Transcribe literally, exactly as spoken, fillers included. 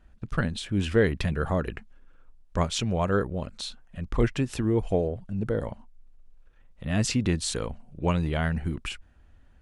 The prince, who was very tender-hearted, brought some water at once and pushed it through a hole in the barrel, and as he did so, one of the iron hoops